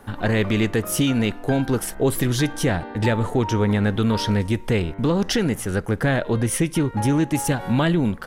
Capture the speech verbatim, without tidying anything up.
реабілітаційний комплекс «Острів життя» для виходжування недоношених дітей. Благочинниця закликає одеситів ділитися малюнками.